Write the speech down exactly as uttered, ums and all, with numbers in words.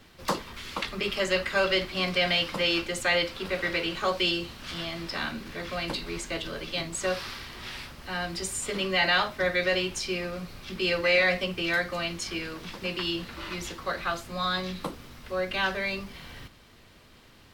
because of COVID pandemic, they decided to keep everybody healthy, and um, they're going to reschedule it again. So um, just sending that out for everybody to be aware. I think they are going to maybe use the courthouse lawn for a gathering.